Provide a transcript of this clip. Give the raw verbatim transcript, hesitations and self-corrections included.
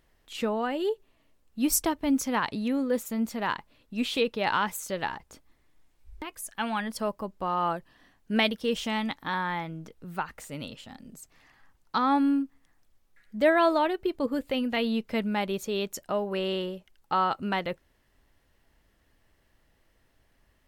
joy, you step into that. You listen to that. You shake your ass to that. Next, I want to talk about medication and vaccinations. Um, there are a lot of people who think that you could meditate away uh, medic.